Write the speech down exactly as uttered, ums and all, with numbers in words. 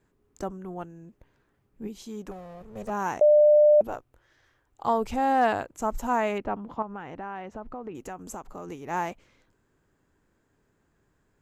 จำนวนวิธีดูไม่ได้แบบเอาแค่ซับไทยจำความหมายได้ซับเกาหลีจำศัพท์เกาหลีได้